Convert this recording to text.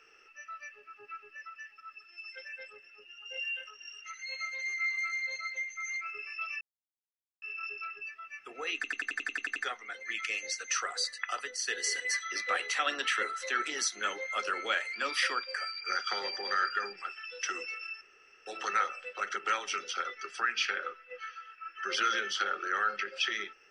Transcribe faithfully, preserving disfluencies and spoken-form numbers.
The way government regains the trust of its citizens is by telling the truth. There is no other way, no shortcut. And I call upon our government to open up like the Belgians have, the French have, Brazilians have, the Argentine.